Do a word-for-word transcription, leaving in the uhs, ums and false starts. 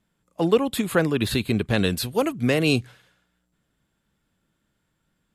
a little too friendly to seek independence. One of many